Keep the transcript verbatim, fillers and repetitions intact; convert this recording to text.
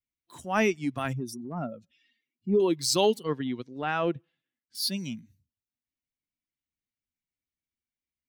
quiet you by his love. He will exult over you with loud singing.